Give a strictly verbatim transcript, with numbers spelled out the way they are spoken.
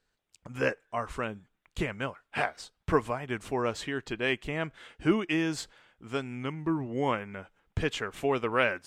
that our friend Cam Miller has provided for us here today. Cam, who is the number one pitcher for the Reds?